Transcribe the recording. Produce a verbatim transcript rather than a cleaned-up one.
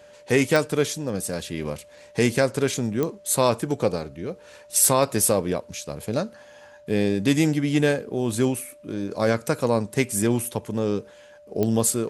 Heykeltıraşın da mesela şeyi var. Heykeltıraşın diyor saati bu kadar diyor. Saat hesabı yapmışlar falan. Ee, dediğim gibi yine o Zeus e, ayakta kalan tek Zeus tapınağı olması